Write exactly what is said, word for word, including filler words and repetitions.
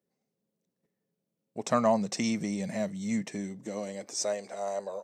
we'll turn on the T V and have YouTube going at the same time, or